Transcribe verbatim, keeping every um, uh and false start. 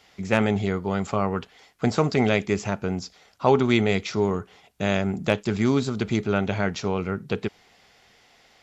examine here going forward. When something like this happens, how do we make sure um, that the views of the people on the hard shoulder, that the